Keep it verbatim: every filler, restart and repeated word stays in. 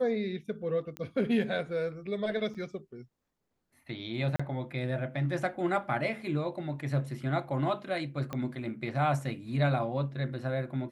y irse por otro todavía. O sea, es lo más gracioso, pues. Sí, o sea, como que de repente está con una pareja y luego como que se obsesiona con otra y pues como que le empieza a seguir a la otra, empieza a ver como